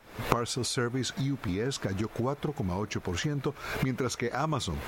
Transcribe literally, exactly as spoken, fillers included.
Parcel Service U P S cayó cuatro coma ocho por ciento, mientras que Amazon